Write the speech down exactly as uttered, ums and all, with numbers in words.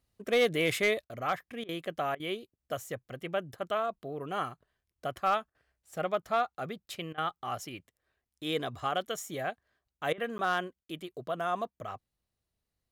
स्वतन्त्रे देशे राष्ट्रियैकतायै तस्य प्रतिबद्धता पूर्णा तथा सर्वथा अविच्छिन्ना आसीत्, येन भारतस्य ऐरन्मान् इति उपनाम प्राप्तम्।